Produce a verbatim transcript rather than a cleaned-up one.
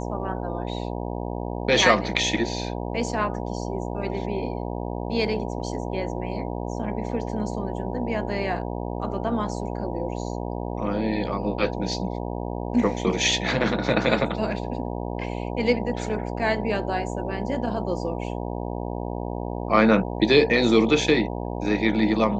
falan da var. beş altı Yani kişiyiz. beş altı kişiyiz. Böyle bir bir yere gitmişiz gezmeye. Sonra bir fırtına sonucunda bir adaya adada mahsur kalıyoruz. Ay Allah etmesin. Çok zor iş. Çok zor. Hele bir de tropikal bir adaysa bence daha da zor. Aynen. Bir de en zoru da şey zehirli yılan